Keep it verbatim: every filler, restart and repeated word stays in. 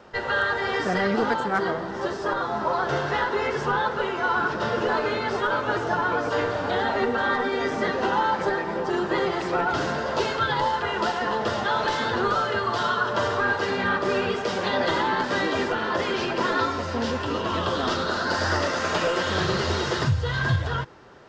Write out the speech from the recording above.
Ten na nich vůbec naho.